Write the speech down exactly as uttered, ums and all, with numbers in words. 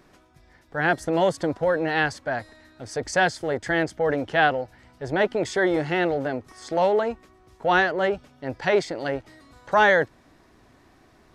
Perhaps the most important aspect of successfully transporting cattle is making sure you handle them slowly, quietly, and patiently prior